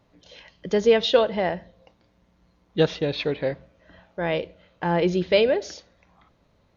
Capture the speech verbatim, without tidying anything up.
Does he have short hair? Yes, he has short hair. Right. Uh, is he famous?